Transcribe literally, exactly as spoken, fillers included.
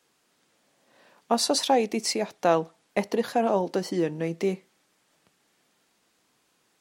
Os oes rhaid i ti adael, edrych ar ôl dy hun wnei di.